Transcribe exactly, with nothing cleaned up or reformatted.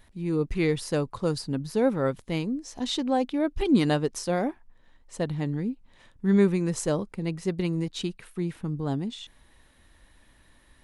"You appear so close an observer of things, I should like your opinion of it, sir," said Henry, removing the silk and exhibiting the cheek free from blemish.